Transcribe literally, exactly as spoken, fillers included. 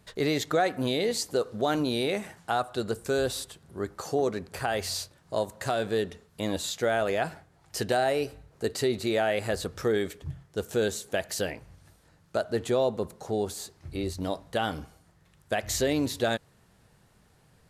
It is great news that one year after the first recorded case of COVID in Australia, today the T G A has approved the first vaccine. But the job, of course, is not done. Vaccines don't